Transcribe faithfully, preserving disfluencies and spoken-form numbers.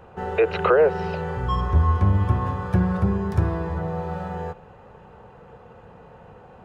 It's Chris.